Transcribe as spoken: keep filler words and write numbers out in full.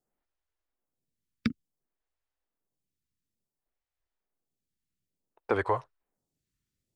T'avais quoi?